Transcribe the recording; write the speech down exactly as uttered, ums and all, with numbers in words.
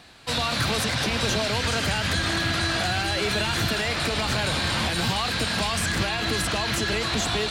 Mark, der sich die Scheibe schon erobert hat, äh, im rechten Eck und nachher ein harter Pass quer durchs ganze Drittelspiel.